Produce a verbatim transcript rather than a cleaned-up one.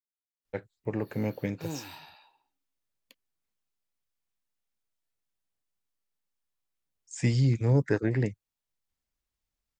por lo que me cuentas. Sí, no, terrible.